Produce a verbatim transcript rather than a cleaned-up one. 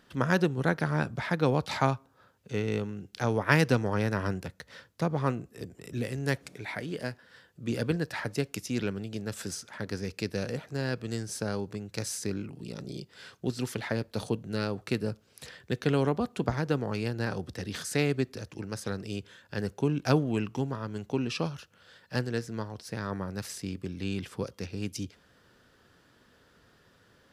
ميعاد المراجعة بحاجة واضحة آمم، أو عادة معيّنة عندك. طبعًا آمم، لإنّك الحقيقة بيقابلنا تحديات كتير لمّا نيجي ننفّذ حاجة زي كده، إحنا بننسى وبنكسّل ويعني وظروف الحياة بتاخدنا وكده. لكن لو ربطته بعادة معيّنة أو بتاريخ ثابت، هتقول مثلًا إيه، أنا كل أول جمعة من كل شهر أنا لازم أقعد ساعة مع نفسي بالليل في وقت هادي